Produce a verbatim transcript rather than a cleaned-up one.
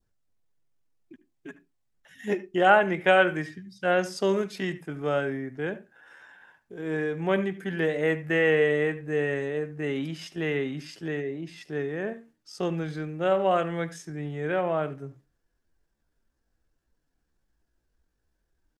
Yani kardeşim sen sonuç itibariyle e, manipüle ede ede ede işleye işleye işleye sonucunda varmak istediğin yere vardın.